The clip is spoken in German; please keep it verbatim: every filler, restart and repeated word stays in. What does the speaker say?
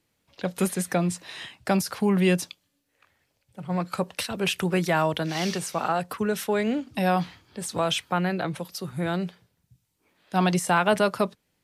Ich glaube, dass das ganz, ganz cool wird. Dann haben wir gehabt, Krabbelstube, ja oder nein. Das war auch eine coole Folge. Ja. Das war spannend, einfach zu hören. Da haben wir die Sarah da gehabt.